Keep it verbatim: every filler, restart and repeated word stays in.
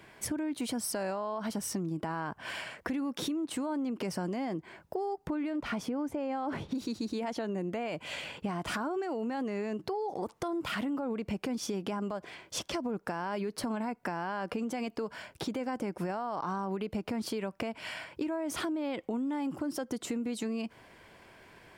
소를 주셨어요 하셨습니다. 그리고 김주원님께서는 꼭 볼륨 다시 오세요 히히히 하셨는데, 야 다음에 오면은 또 어떤 다른 걸 우리 백현 씨에게 한번 시켜볼까, 요청을 할까 굉장히 또 기대가 되고요. 아 우리 백현 씨 이렇게 일월 삼일 온라인 콘서트 준비 중이